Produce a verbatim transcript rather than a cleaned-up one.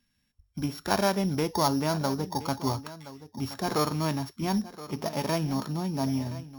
Bizkarraren beheko aldean daude kokatuak, bizkar ornoen azpian eta errain ornoen gainean.